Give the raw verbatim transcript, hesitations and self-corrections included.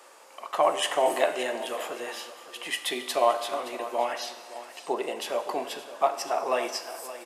I can't just can't get the ends off of this. It's just too tight, so I need a vice to put it in, so I'll come to, back to that later.